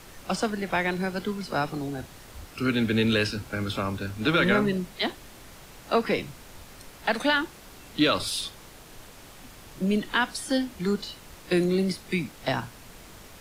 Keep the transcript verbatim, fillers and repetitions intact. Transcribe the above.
Og så vil jeg bare gerne høre, hvad du vil svare for nogle af dem. Du hørte din veninde Lasse, hvad han vil svare om det. Men det vil jeg gerne. Min... Ja. Okay. Er du klar? Yes. Min absolut yndlingsby er...